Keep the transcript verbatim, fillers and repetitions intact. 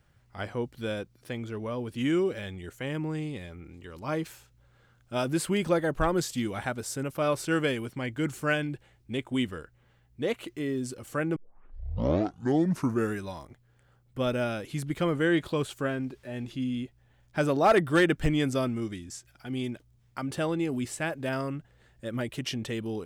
I hope that things are well with you and your family and your life. Uh, this week, like I promised you, I have a Cinephile survey with my good friend, Nick Weaver. Nick is a friend of mine, not known for very long, but uh, he's become a very close friend, and he has a lot of great opinions on movies. I mean, I'm telling you, we sat down at my kitchen table